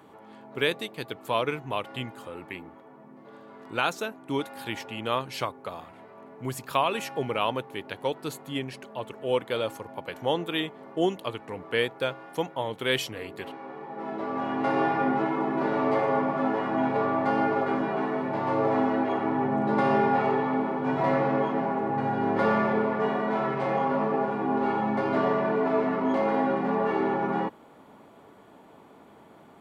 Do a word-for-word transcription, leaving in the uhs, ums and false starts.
Predigt hat der Pfarrer Martin Kölbing. Lesen tut Christina Schackar. Musikalisch umrahmt wird der Gottesdienst an der Orgel von Babette Mondry und an der Trompete von André Schneider.